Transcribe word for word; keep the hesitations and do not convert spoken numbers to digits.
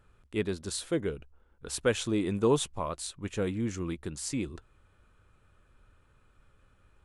it is disfigured, especially in those parts which are usually concealed.